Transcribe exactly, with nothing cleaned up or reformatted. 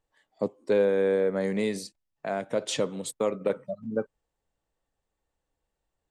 حط آه، مايونيز، آه، كاتشب، مستردة، الكلام ده.